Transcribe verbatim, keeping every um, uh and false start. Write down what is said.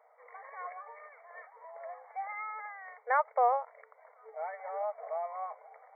Napa? Ayo, tolong.